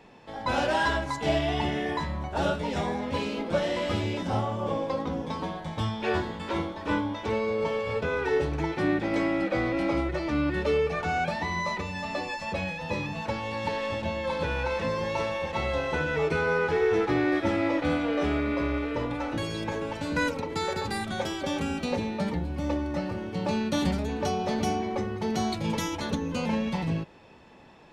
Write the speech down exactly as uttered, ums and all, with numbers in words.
But I'm scared of the only way home.